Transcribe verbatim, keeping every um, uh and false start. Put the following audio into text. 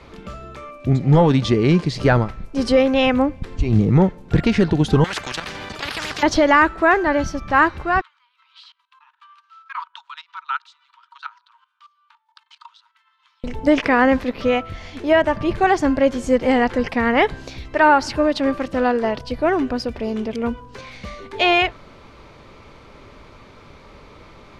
un sì. nuovo D J che si chiama D J Nemo. D J Nemo. Perché hai scelto questo nome, scusa? Perché mi piace l'acqua, andare sott'acqua. Però tu volevi parlarci di qualcos'altro. Di cosa? Del cane, perché io da piccola ho sempre desiderato il cane, però siccome c'è mio fratello allergico non posso prenderlo. E